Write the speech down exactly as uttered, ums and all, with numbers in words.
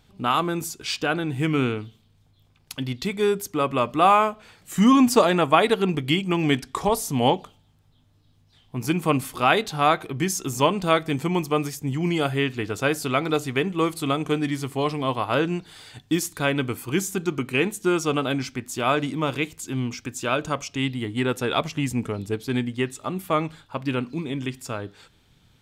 namens Sternenhimmel. Die Tickets, bla bla bla, führen zu einer weiteren Begegnung mit Cosmog und sind von Freitag bis Sonntag, den fünfundzwanzigsten Juni, erhältlich. Das heißt, solange das Event läuft, solange könnt ihr diese Forschung auch erhalten. Ist keine befristete, begrenzte, sondern eine Spezial, die immer rechts im Spezialtab steht, die ihr jederzeit abschließen könnt. Selbst wenn ihr die jetzt anfangt, habt ihr dann unendlich Zeit.